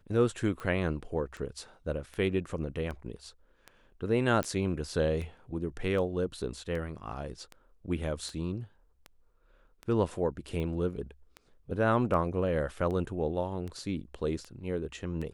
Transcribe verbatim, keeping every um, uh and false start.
And those two crayon portraits that have faded from the dampness, do they not seem to say, with their pale lips and staring eyes, "We have seen"? Villefort became livid. Madame Danglars fell into a long seat placed near the chimney.